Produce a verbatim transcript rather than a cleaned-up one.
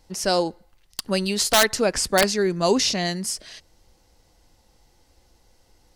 So when you start to express your emotions,